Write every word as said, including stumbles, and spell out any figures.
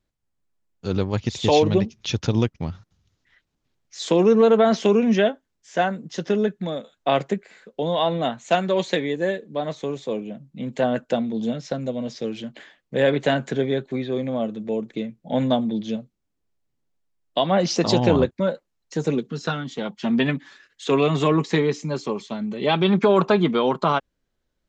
Öyle vakit Sordum. geçirmelik çıtırlık mı? Soruları ben sorunca sen çıtırlık mı artık onu anla. Sen de o seviyede bana soru soracaksın. İnternetten bulacaksın. Sen de bana soracaksın. Veya bir tane trivia quiz oyunu vardı, board game. Ondan bulacaksın. Ama işte Tamam abi. çıtırlık mı çıtırlık mı sen şey yapacaksın. Benim soruların zorluk seviyesinde sor sen de. Ya benimki orta gibi. Orta